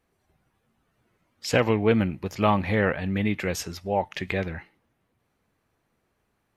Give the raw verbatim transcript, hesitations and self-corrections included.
Several women with long hair and mini dresses walk together.